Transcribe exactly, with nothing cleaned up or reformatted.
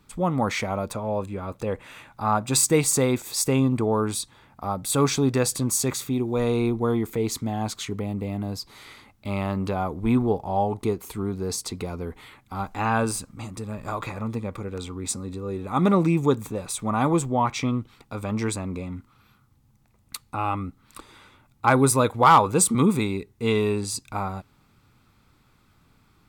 It's one more shout out to all of you out there. Uh, just stay safe, stay indoors, uh, socially distance, six feet away, wear your face masks, your bandanas, and uh, we will all get through this together. Uh, as, man, did I, okay, I don't think I put it as a recently deleted. I'm going to leave with this. When I was watching Avengers Endgame, um, I was like, wow, this movie is, uh,